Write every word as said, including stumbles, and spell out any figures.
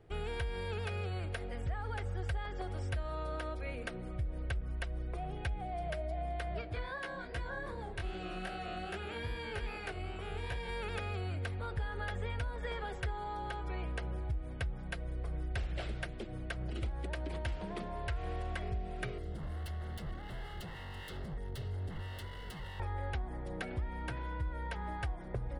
There's always two sides of the story. You don't know me. Nunca mais vimos e uma story.